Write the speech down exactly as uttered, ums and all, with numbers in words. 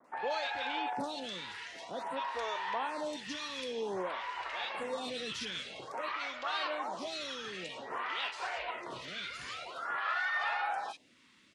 Boy, can he punish. That's it for Minor Joe. That's the end of the show. Ricky Minor Joe. Yes. Yes.